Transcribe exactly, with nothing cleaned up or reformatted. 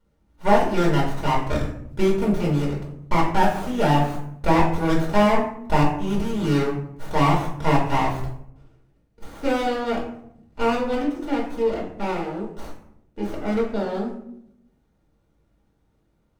Write your next chapter. Be continued at f c s dot georgetown dot e d u slash podcast. So, I wanted to talk to you about this article